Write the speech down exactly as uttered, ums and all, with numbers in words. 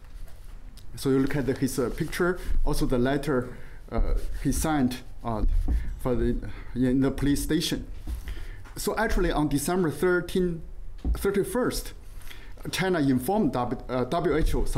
So you look at the, his uh, picture, also the letter uh, he signed uh, for the in the police station. So actually, on December thirteenth, thirty-first, China informed W H O